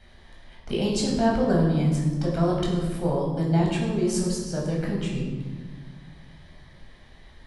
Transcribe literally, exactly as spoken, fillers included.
The ancient Babylonians developed to the full the natural resources of their country.